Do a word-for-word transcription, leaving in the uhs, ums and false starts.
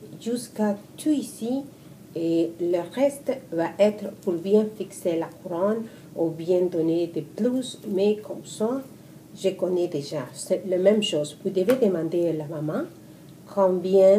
jusqu'à tout ici, et le reste va être pour bien fixer la couronne ou bien donner des plus, mais comme ça, je connais déjà. C'est la même chose. Vous devez demander à la maman combien